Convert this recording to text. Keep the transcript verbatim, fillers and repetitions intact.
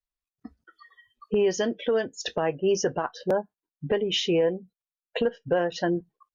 He is influenced by Geezer Butler, Billy Sheehan, Cliff Burton,